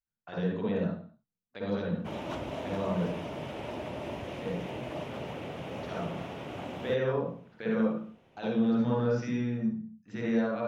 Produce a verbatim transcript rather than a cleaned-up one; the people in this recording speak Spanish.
Ayer comí nada. Tengo sueño. Tengo hambre. Eh, chao. Pero, pero, algunos monos sí sería